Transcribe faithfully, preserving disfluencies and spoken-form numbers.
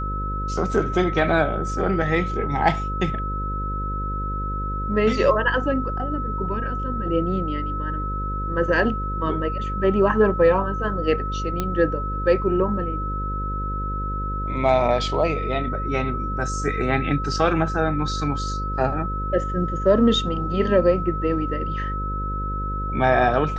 بس قلت لك انا السؤال ده هيفرق معايا. ماشي. هو انا اصلا ك- اغلب الكبار اصلا مليانين يعني، ما انا ما سألت، ما ما جاش في بالي واحدة رفيعة مثلا غير شيرين رضا، الباقي كلهم مليانين. ما شويه يعني ب... يعني بس يعني انتصار مثلا نص نص، فاهم؟ بس انتصار مش من جيل رجاء الجداوي تقريبا. ما قلت